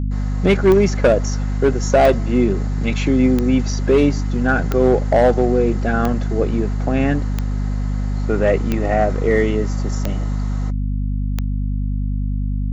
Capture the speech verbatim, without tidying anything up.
Make release cuts for the side view. Make sure you leave space. Do not go all the way down to what you have planned so that you have areas to sand.